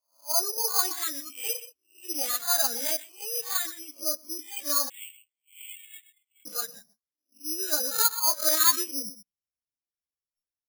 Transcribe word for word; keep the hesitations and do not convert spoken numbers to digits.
अरू को पैसा लुटे ह्याकरहरूले त्यही कानुनीको तुल्य गर्छ। यिनीहरू त अपराधी हुन्।